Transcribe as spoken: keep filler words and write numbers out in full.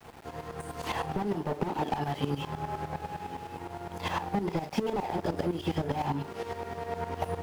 wannan babban al'amari ne wanda da tun yana ɗan ƙanƙani kika gaya mu